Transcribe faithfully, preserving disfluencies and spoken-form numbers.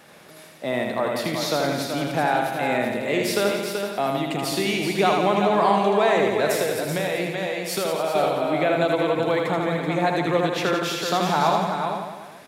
and our two sons, Deepath and Asa. Um, you can see we got one more on the way. That says May. So uh, we got another little boy coming. We had to grow the church somehow.